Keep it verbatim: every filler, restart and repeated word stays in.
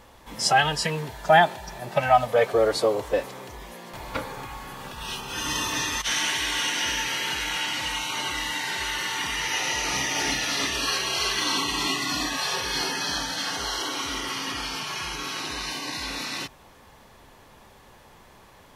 silencing clamp and put it on the brake rotor so it will fit.